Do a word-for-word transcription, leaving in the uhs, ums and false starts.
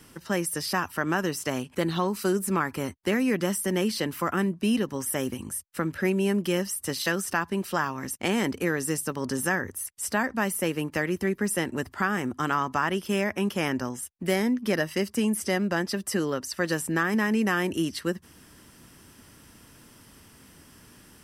place to shop for Mother's Day than Whole Foods Market. They're your destination for unbeatable savings, from premium gifts to show-stopping flowers and irresistible desserts. Start by saving thirty-three percent with Prime on all body care and candles. Then get a fifteen-stem bunch of tulips for just nine ninety-nine each with